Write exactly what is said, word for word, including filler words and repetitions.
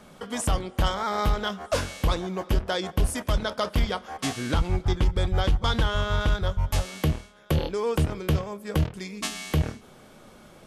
Every Santana, wind up your tight pussy for the kakia. It long till it bend like banana. Knows I'm love you, please.